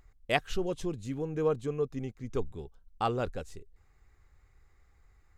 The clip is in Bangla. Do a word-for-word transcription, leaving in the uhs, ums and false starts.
একশো বছর জীবন দেওয়ার জন্য তিনি কৃতজ্ঞ, আল্লাহর কাছে